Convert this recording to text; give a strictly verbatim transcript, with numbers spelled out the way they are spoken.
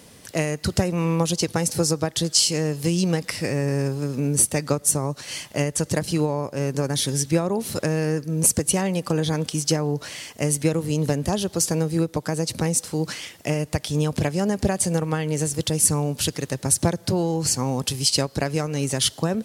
Tutaj możecie Państwo zobaczyć wyimek z tego, co, co trafiło do naszych zbiorów. Specjalnie koleżanki z działu zbiorów i inwentarzy postanowiły pokazać Państwu takie nieoprawione prace. Normalnie zazwyczaj są przykryte passepartout, są oczywiście oprawione i za szkłem.